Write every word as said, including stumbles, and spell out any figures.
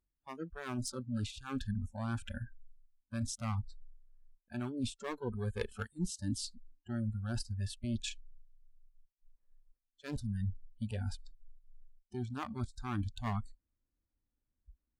Father Brown suddenly shouted with laughter, then stopped, and only struggled with it for instants during the rest of his speech. "Gentlemen," he gasped, "there's not much time to talk.